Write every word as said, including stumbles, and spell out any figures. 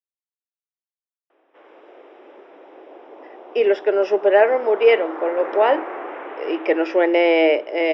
Y los que nos superaron murieron, con lo cual, y que no suene